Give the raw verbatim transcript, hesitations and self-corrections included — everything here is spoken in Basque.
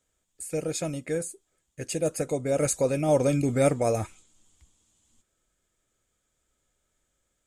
Zer esanik ez, etxeratzeko beharrezkoa dena ordaindu behar bada.